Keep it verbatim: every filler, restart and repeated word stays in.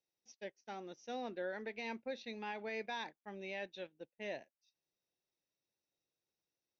fixed on the cylinder and began pushing my way back from the edge of the pit.